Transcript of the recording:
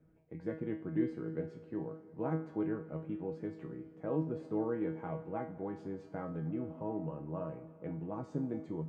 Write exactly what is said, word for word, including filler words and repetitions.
Executive producer of Insecure. Black Twitter, A People's History, tells the story of how Black voices found a new home online and blossomed into a